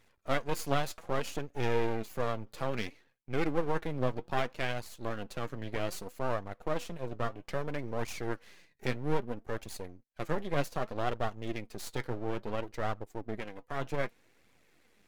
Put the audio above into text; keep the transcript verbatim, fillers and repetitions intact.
All right, this last question is from Tony. New to woodworking, love the podcast, learn a ton from you guys so far. My question is about determining moisture in wood when purchasing. I've heard you guys talk a lot about needing to sticker wood to let it dry before beginning a project.